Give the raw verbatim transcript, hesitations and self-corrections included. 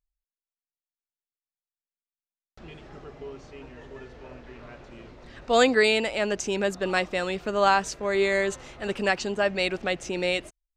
Bowling Green and the team has been my family for the last four years, and the connections I've made with my teammates